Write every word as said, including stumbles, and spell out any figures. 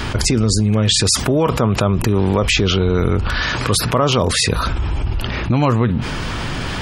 Активно занимаешься спортом, там ты вообще же просто поражал всех. Ну, может быть,